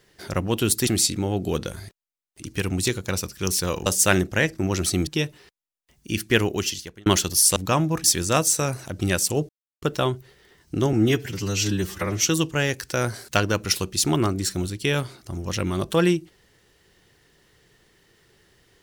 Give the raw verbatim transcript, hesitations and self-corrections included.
Работаю с две тысячи седьмого года. И первый музей как раз открылся, социальный проект, мы можем с ним... И в первую очередь я понимал, что это в Гамбург, связаться, обменяться опытом. Но мне предложили франшизу проекта. Тогда пришло письмо на английском языке, там, уважаемый Анатолий.